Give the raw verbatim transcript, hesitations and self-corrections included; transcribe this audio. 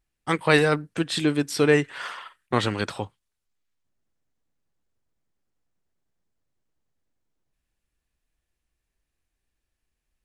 Incroyable, petit lever de soleil. Non, j'aimerais trop.